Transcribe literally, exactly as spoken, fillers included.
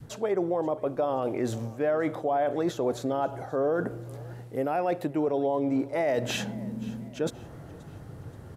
This way to warm up a gong is very quietly, so it's not heard. And I like to do it along the edge, just